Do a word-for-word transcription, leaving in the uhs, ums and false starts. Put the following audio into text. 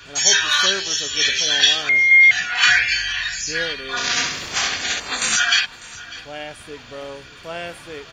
And I hope the servers are good to play online. There it is. Classic, bro. Classic.